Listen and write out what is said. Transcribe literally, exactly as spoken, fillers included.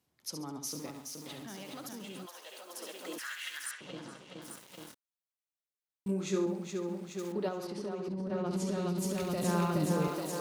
co má na sobě. A jak moc můžeš Můžu, můžu, můžu, události jsou relací, která